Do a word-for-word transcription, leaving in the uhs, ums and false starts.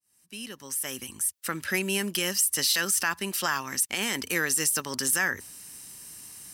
Beatable savings, from premium gifts to show-stopping flowers and irresistible dessert.